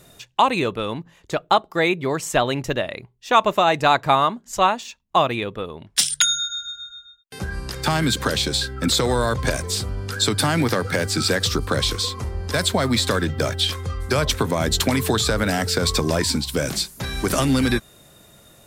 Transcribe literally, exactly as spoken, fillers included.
Audioboom to upgrade your selling today. Shopify.com slash audioboom. Time is precious, and so are our pets. So time with our pets is extra precious. That's why we started Dutch. Dutch provides twenty-four seven access to licensed vets with unlimited